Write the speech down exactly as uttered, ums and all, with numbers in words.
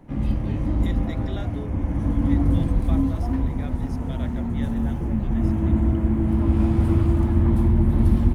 El teclado incluye dos patas plegables para cambiar el ángulo de escritura.